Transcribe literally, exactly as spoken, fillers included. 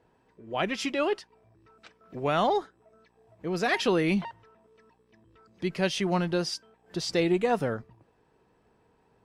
Why did she do it? Well, it was actually because she wanted us to stay together.